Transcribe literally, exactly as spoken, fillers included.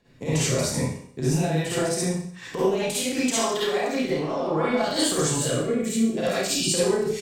Interesting. Isn't that interesting? But when I T P talk to everything, oh, worry about this person said, what if you, if I T said,